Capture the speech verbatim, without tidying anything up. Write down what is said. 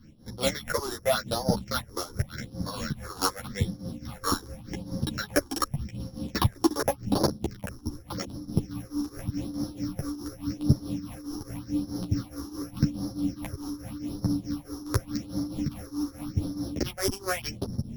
Let me cover your back. I won't think about it. All right, you're right with me. Ready, ready.